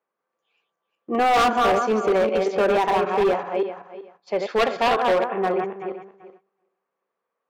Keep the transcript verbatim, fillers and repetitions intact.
No hace simple historiografía, se esfuerza por analizar